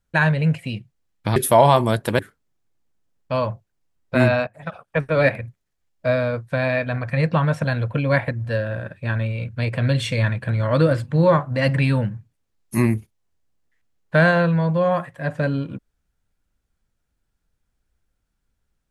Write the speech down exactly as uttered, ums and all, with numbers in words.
العاملين كتير. فهيدفعوها مرتبات. اه. امم. فاحنا كذا واحد. آه، فلما كان يطلع مثلا لكل واحد آه، يعني ما يكملش، يعني كان يقعدوا اسبوع باجر يوم. امم. فالموضوع اتقفل.